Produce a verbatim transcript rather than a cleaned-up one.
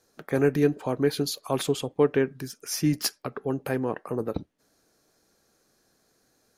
The Canadian formations also supported this siege at one time or another.